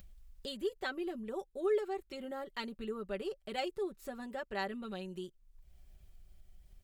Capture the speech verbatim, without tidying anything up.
ఇది తమిళంలో ఊళ్లవర్ తిరునాల్ అని పిలువబడే రైతు ఉత్సవంగా ప్రారంభమైంది.